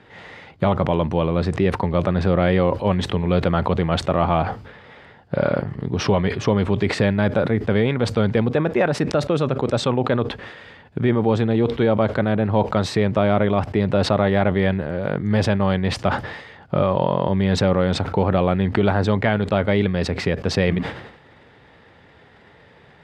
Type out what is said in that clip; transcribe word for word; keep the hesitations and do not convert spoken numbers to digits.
jalkapallon puolella se I F K:n kaltainen seura ei ole onnistunut löytämään kotimaista rahaa Suomi, Suomi-futikseen näitä riittäviä investointeja, mutta en mä tiedä sitten taas toisaalta, kun tässä on lukenut viime vuosina juttuja vaikka näiden Hokkansien tai Ari Lahtien tai Sara Järvien mesenoinnista omien seurojensa kohdalla, niin kyllähän se on käynyt aika ilmeiseksi, että se ei